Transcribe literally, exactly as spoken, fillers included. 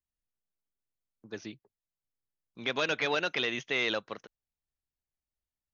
Pues sí. Qué bueno, qué bueno que le diste la oportunidad